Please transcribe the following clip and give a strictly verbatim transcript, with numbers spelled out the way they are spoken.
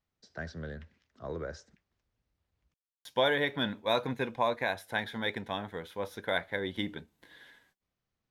Thanks a million. All the best. Spider Hickman, welcome to the podcast. Thanks for making time for us. What's the crack? How are you keeping?